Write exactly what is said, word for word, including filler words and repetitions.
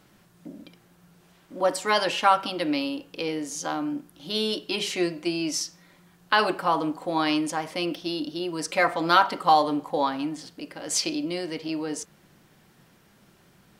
what's rather shocking to me is um, he issued these, I would call them coins. I think he, he was careful not to call them coins because he knew that he was